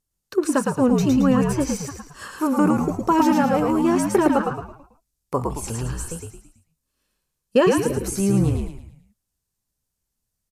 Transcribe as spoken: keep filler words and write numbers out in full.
Tu sa končí moja cesta, v ruchu pažravého jastraba, pomyslela si. Jastrab silne